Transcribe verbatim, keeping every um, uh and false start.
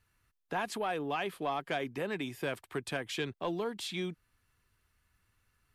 That's why LifeLock Identity Theft Protection alerts you